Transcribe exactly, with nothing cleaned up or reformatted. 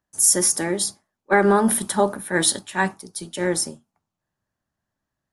sisters were among photographers attracted to Jersey.